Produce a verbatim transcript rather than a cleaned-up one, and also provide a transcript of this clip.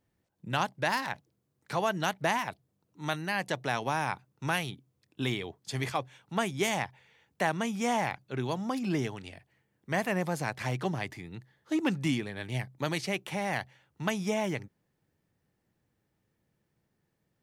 not bad คำว่า not bad มันน่าจะแปลว่าไม่เลวใช่ไหมครับไม่แย่แต่ไม่แย่หรือว่าไม่เลวเนี่ยแม้แต่ในภาษาไทยก็หมายถึงเฮ้ยมันดีเลยนะเนี่ยมันไม่ใช่แค่ไม่แย่อย่าง